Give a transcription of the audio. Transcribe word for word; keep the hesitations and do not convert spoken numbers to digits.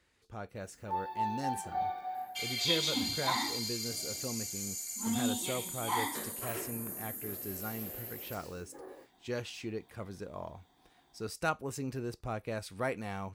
podcast cover, and then some. If you care about the craft and business of filmmaking, from how to sell projects to casting actors, designing the perfect shot list, Just Shoot It covers it all. So stop listening to this podcast right now,